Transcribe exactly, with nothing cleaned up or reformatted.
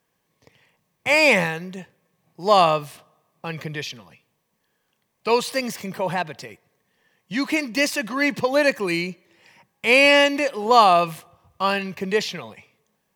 and love unconditionally. Those things can cohabitate. You can disagree politically and love unconditionally.